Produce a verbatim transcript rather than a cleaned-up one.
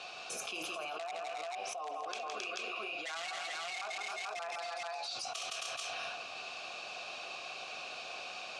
Keith playing right, so really, really quick, y'all, y'all,